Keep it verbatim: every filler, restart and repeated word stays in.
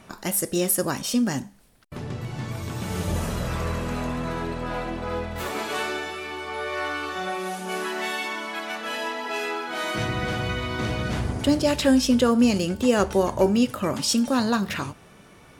S B S 晚新闻。专家称新州面临第二波 Omicron 新冠浪潮。